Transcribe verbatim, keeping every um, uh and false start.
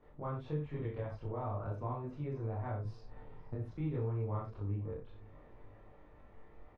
One should treat a guest well as long as he is in the house, and speed him when he wants to leave it.